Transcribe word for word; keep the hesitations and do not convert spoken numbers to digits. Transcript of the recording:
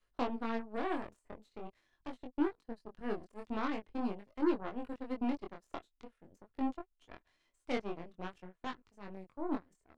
"On my word," said she, "I should not have supposed that my opinion of any one could have admitted of such difference of conjecture. Steady and matter-of-fact as I may call myself,